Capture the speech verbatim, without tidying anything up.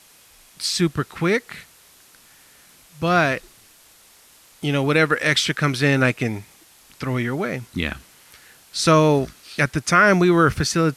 super quick, but you know, whatever extra comes in, I can throw your way. Yeah. So at the time, we were facil-